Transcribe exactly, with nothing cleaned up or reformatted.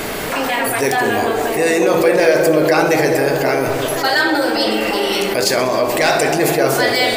देखते हैं ये इन लोग पहले तुम्हें कान दिखाए थे कान अच्छा अब क्या तकलीफ क्या